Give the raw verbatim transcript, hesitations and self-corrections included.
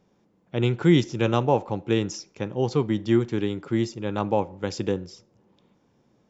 an increase in the number of complaints can also be due to the increase in the number of residents